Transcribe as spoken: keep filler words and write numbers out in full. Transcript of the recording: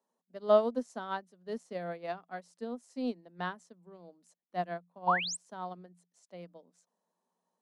Below the sods of this area are still seen the massive rooms that are called Solomon's Stables.